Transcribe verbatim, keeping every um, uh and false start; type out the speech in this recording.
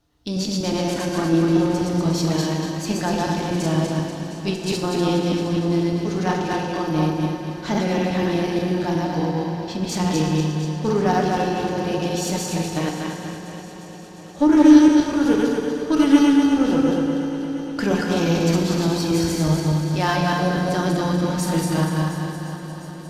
인신면의 상관이 벌어지는 것이라 생각이 들자 윗주머니에 메고 있는 후루라기를 꺼내 하늘을 향해 일관하고 힘차게 후루라기를 불어내기 시작했다. 호르르 후루르 후루르 후루르. 그렇게 정신없이 서서 야야를 쪄놓은 것을까.